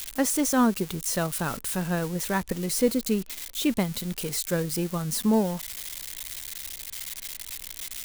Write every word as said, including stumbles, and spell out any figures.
As this argued itself out for her with rapid lucidity, she bent and kissed Rosie once more.